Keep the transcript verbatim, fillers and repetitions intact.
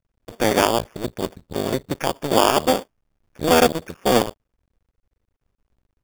pegar ela se fosse com leite de catuaba, que não é muito forte.